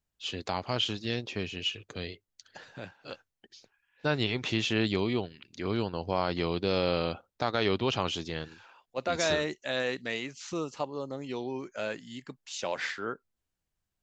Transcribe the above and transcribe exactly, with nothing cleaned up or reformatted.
是打发时间，确实是可以。呃，那您平时游泳游泳的话，游的大概游多长时间我大一次？概呃每一次差不多能游呃一个小时。